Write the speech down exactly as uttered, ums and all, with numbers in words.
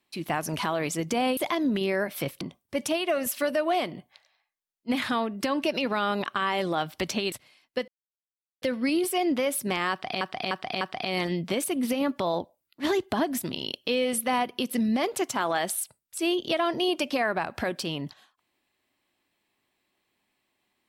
two thousand calories a day is a mere fifteen. Potatoes for the win. Now, don't get me wrong, I love potatoes, but the reason this math and this example really bugs me is that it's meant to tell us, see, you don't need to care about protein.